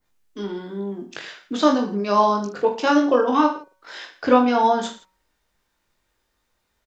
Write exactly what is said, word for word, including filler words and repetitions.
음. 우선은 보면 그렇게 하는 걸로 하고 그러면